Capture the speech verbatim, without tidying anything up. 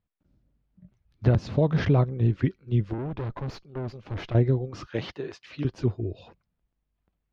Das vorgeschlagene Niveau der kostenlosen Versteigerungsrechte ist viel zu hoch.